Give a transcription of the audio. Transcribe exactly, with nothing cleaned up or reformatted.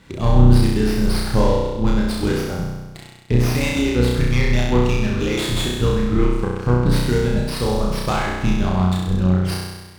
the all-inclusive business called Women's Wisdom. It's San Diego's premier networking and relationship building group for purpose-driven and soul-inspired female entrepreneurs.